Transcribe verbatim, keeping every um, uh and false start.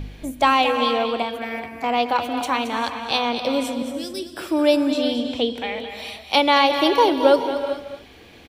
diary or whatever that I got from China, and it was really cringy paper. And I think I wrote